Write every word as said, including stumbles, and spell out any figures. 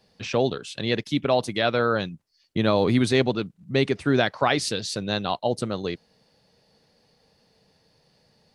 shoulders, and he had to keep it all together. And, you know, he was able to make it through that crisis, and then ultimately